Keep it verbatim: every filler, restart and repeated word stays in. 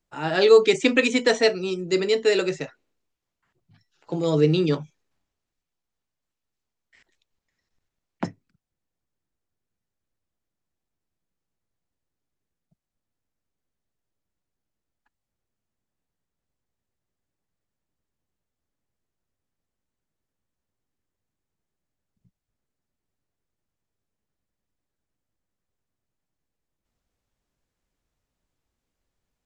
A- Algo que siempre quisiste hacer, independiente de lo que sea, como de niño.